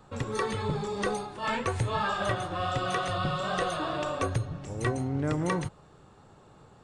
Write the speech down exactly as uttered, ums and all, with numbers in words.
ओम नमो